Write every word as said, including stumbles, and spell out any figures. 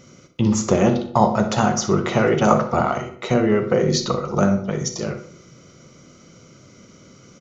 Instead, all attacks were carried out by carrier-based or land-based aircraft.